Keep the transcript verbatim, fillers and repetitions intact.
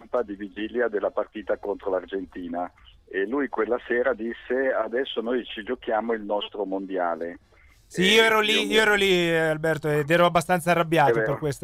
di vigilia della partita contro l'Argentina e lui quella sera disse: adesso noi ci giochiamo il nostro mondiale. Sì, io ero lì, io ero lì Alberto, ed ero abbastanza arrabbiato per questo.